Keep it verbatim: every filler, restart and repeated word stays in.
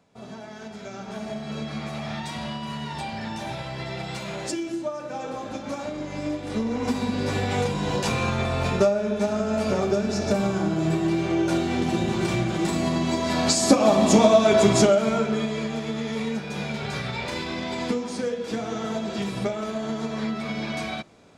They can't understand. Some try to tell me